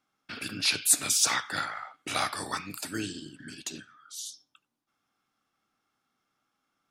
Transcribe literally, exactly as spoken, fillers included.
Pinships Nasaka, Plaga one three meetings.